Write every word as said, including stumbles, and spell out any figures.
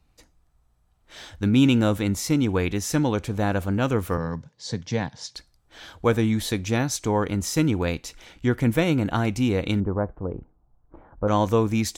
The meaning of insinuate is similar to that of another verb, suggest. Whether you suggest or insinuate, you're conveying an idea indirectly. But although these